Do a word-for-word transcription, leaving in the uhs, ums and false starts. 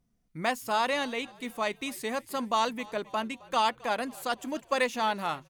ਮੈਂ ਸਾਰਿਆਂ ਲਈ ਕਿਫਾਇਤੀ ਸਿਹਤ ਸੰਭਾਲ ਵਿਕਲਪਾਂ ਦੀ ਘਾਟ ਕਾਰਨ ਸੱਚਮੁੱਚ ਪਰੇਸ਼ਾਨ ਹਾਂ।